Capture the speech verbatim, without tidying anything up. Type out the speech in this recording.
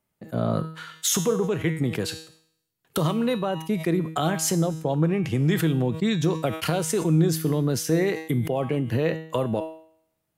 Super duper hit नहीं कह सकता। तो हमने बात की करीब आठ से नौ प्रोमिनेंट हिंदी फिल्मों की जो अठारह से उन्नीस फिल्मों में से इम्पोर्टेंट है और